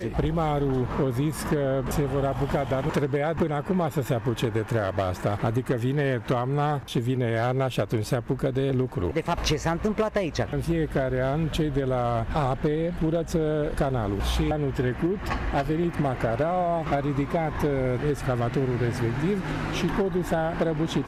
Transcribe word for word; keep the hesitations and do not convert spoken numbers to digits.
Primarul o zis că se vor apuca, dar nu trebuia până acum să se apuce de treaba asta. Adică vine toamna și vine iarna și atunci se apucă de lucru. De fapt, ce s-a întâmplat aici? În fiecare an, cei de la ape curăță canalul și anul trecut a venit macaraua, a ridicat excavatorul respectiv și podul s-a prăbușit.